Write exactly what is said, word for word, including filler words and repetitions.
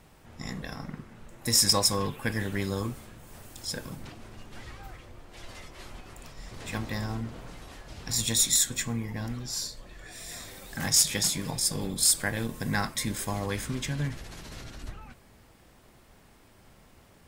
And um, this is also quicker to reload. So jump down. I suggest you switch one of your guns. And I suggest you also spread out, but not too far away from each other.